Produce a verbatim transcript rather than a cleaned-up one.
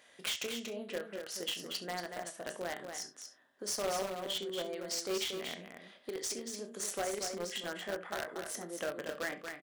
Extreme danger of her position was manifest at a glance. The soil on which she lay was stationary, yet it seemed as if the slightest motion on her part would send it over the brink.